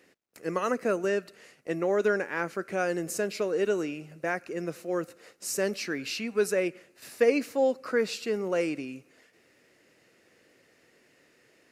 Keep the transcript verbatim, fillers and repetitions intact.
And Monica lived in northern Africa and in central Italy back in the fourth century. She was a faithful Christian lady